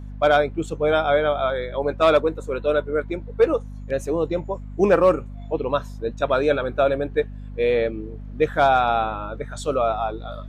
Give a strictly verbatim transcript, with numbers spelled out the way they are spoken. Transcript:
para incluso poder haber aumentado la cuenta, sobre todo en el primer tiempo, pero en el segundo tiempo un error, otro más, del Chapa Díaz, lamentablemente eh, deja, deja solo a, a,